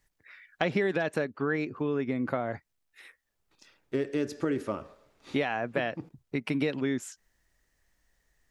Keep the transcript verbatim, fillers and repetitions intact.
I hear that's a great hooligan car. It, it's pretty fun. Yeah, I bet. It can get loose.